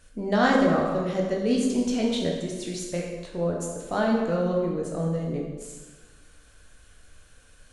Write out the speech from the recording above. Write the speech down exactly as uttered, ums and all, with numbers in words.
Neither of them had the least intention of disrespect towards the fine girl who was on their lips.